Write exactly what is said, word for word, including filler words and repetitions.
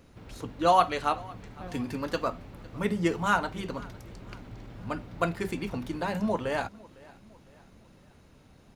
สุดยอดเลยครับถึงถึงมันจะแบบไม่ได้เยอะมากนะพี่แต่มันมันมันคือสิ่งที่ผมกินได้ทั้งหมดเลยอะ